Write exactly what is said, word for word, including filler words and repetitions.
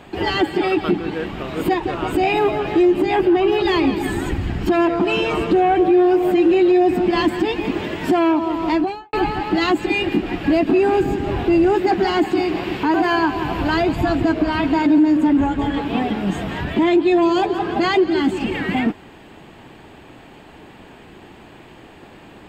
Save will save many lives. So please don't use single-use plastic. So avoid plastic, refuse to use the plastic and the lives of the plant animals and water animals. Thank you all. Ban plastic. Thank you.